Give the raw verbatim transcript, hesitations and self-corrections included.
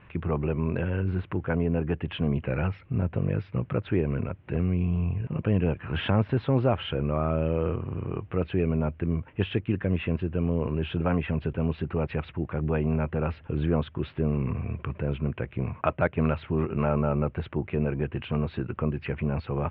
taki problem ze spółkami energetycznymi teraz. Natomiast no, pracujemy nad tym i no, panie redaktor, szanse są zawsze, no a pracujemy nad tym. Jeszcze kilka miesięcy temu, jeszcze dwa miesiące temu sytuacja w spółkach była inna. Teraz w związku z tym potężnym takim atakiem na, na, na, na te spółki energetyczne, no, kondycja finansowa